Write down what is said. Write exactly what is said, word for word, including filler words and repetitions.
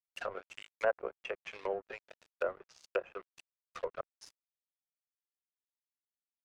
some of the metal injection molding and various specialty products.